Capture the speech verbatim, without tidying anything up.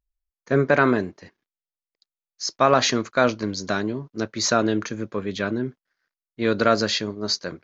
Temperamenty. Spala się w każdym zdaniu, napisanym czy wypowiedzianym, i odradza się w następnym.